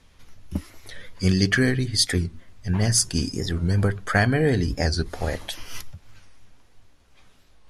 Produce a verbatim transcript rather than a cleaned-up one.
In literary history, Anansky is remembered primarily as a poet.